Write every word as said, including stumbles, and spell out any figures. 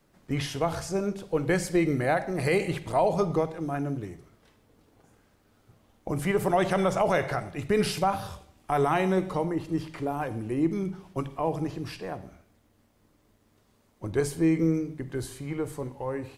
die schwach sind und deswegen merken, hey, ich brauche Gott in meinem Leben. Und viele von euch haben das auch erkannt. Ich bin schwach, alleine komme ich nicht klar im Leben und auch nicht im Sterben. Und deswegen gibt es viele von euch,